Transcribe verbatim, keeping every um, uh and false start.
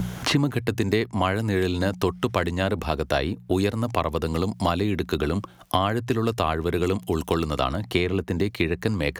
പശ്ചിമഘട്ടത്തിന്റെ മഴനിഴലിന് തൊട്ടു പടിഞ്ഞാറ് ഭാഗത്തായി ഉയർന്ന പർവതങ്ങളും മലയിടുക്കുകളും ആഴത്തിലുള്ള താഴ്വരകളും ഉൾക്കൊള്ളുന്നതാണ് കേരളത്തിന്റെ കിഴക്കൻ മേഖല.